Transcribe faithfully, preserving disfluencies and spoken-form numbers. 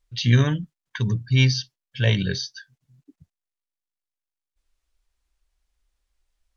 Tune to the Peace playlist.